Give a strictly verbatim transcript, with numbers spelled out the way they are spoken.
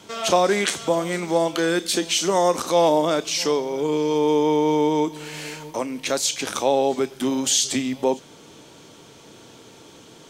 تاریخ با این واقع تکرار خواهد شد. آن کس که خواب دوستی با